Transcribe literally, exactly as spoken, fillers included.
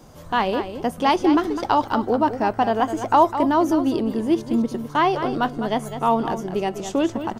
frei. Das gleiche mache ich auch am Oberkörper. Da lasse ich auch genauso wie im Gesicht die Mitte frei und mache den Rest braun, also die ganze Schulterpartie.